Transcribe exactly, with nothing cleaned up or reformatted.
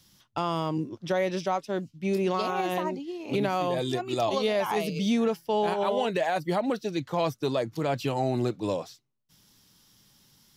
Um, Drea just dropped her beauty line. Yes, I did. You know, that lip gloss. Yes, it's beautiful. I, I wanted to ask you, how much does it cost to like put out your own lip gloss?